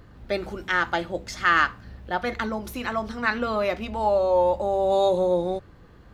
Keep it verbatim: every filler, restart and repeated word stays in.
เป็นคุณอาไปหกฉากแล้วเป็นอารมณ์ซีนอารมณ์ทั้งนั้นเลยอ่ะพี่โบโอ้